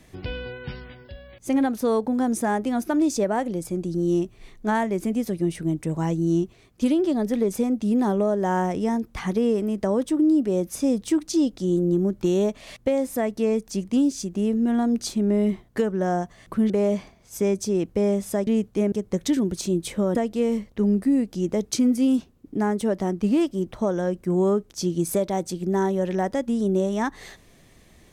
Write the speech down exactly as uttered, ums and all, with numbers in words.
생각남서 공감사 띵어 삼리 셰바기 레센디니 nga lesendi so yong shungen zhuwa yin diring ge nganzu lesendi na lo la yang thare ni daw jugni be che jugji gi ni mu de pe sa ge jigdin sidi melam chimu gebla kunbe seji pe sa ri dem ge dak zhung bu chin cho sa ge donggu gi da chinjin nan cho dan dige gi thola gyo ji gi se da ji na yor la da di ne ya